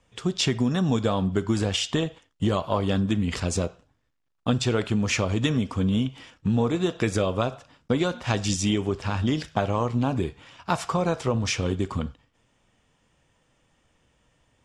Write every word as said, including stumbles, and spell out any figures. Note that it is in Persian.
تو چگونه مدام به گذشته یا آینده می‌خزد. آنچه را که مشاهده می‌کنی مورد قضاوت و یا تجزیه و تحلیل قرار نده. افکارت را مشاهده کن.